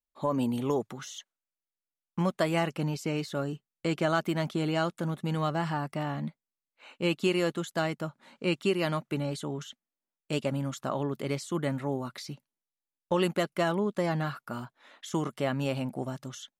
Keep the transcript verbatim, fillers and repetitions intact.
homini lupus. Mutta järkeni seisoi, eikä latinan kieli auttanut minua vähääkään. Ei kirjoitustaito, ei kirjanoppineisuus, eikä minusta ollut edes suden ruuaksi. Olin pelkkää luuta ja nahkaa, surkea miehen kuvatus.